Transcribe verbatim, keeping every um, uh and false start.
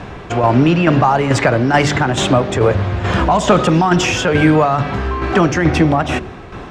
Well, medium body, it's got a nice kind of smoke to it. Also to munch, so you uh, don't drink too much.